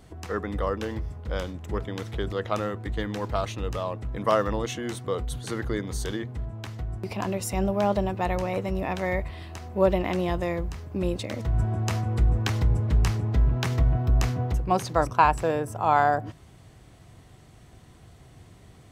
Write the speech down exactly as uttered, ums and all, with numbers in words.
urban gardening and working with kids, I kind of became more passionate about environmental issues, but specifically in the city. You can understand the world in a better way than you ever would in any other major. Most of our classes are